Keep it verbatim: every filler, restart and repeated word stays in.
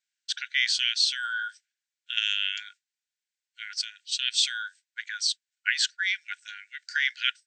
cookie, soft serve, uh, what's it, soft serve, I guess, ice cream with the whipped cream, hot